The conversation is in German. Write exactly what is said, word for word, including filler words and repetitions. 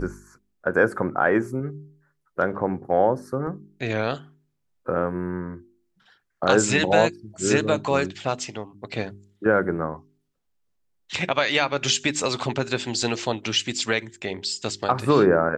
das, als erstes kommt Eisen, dann kommt Bronze, Ja. ähm, Ah, Eisen, Silber, Bronze, Silber, Silber, Gold, Gold. Platinum. Okay. Ja, genau. Aber ja, aber du spielst also competitive im Sinne von, du spielst Ranked Games. Das Ach meinte so, ich. ja,